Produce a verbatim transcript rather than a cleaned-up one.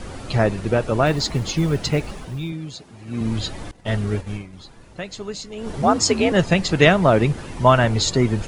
about the latest consumer tech news, views and reviews. Thanks for listening once again, and thanks for downloading. My name is Stephen